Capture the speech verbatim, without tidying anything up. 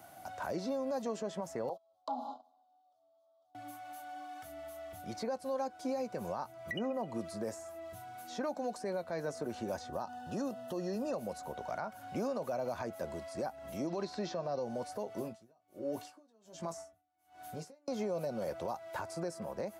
対人運が上昇しますよ。いちがつのラッキーアイテムは竜のグッズです。白く木星が開座する東は竜という意味を持つことから、竜の柄が入ったグッズや竜彫り水晶などを持つと運気が大きく上昇します。にせんにじゅうよねんの干支は辰ですので、